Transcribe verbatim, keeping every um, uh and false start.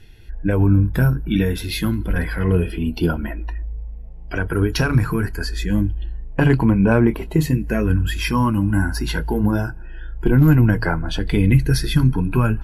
la voluntad y la decisión para dejarlo definitivamente. Para aprovechar mejor esta sesión, es recomendable que esté sentado en un sillón o una silla cómoda, pero no en una cama, ya que en esta sesión puntual